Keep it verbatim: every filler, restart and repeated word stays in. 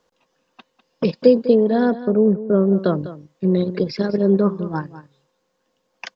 Está integrada por un frontón, en el que se abren dos vanos.